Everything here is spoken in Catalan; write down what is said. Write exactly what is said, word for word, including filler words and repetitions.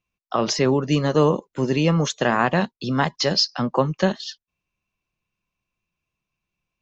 El seu ordinador podria mostrar ara imatges en comptes?